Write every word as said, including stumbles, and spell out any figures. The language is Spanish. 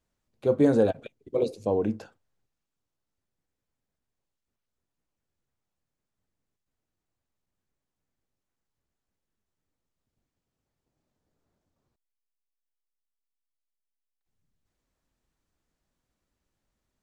¿Qué opinas de la peli? ¿Cuál es tu favorita?